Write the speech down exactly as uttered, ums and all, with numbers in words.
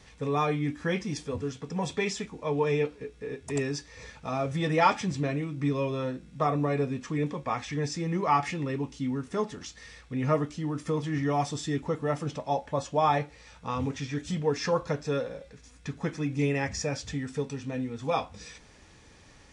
that allow you to create these filters, but the most basic way is uh, via the options menu below the bottom right of the Tweet input box. You're going to see a new option labeled keyword filters. When you hover keyword filters, you'll also see a quick reference to Alt plus Y, um, which is your keyboard shortcut to, to quickly gain access to your filters menu as well.